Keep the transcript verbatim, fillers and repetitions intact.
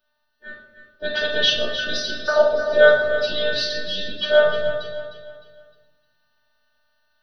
The traditional twisted couple pair continues to be determined.